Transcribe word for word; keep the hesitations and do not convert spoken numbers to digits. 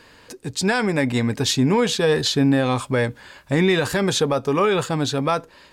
את שני המנהגים, את השינוי ש, שנערך בהם, האם להילחם בשבת או לא להילחם בשבת,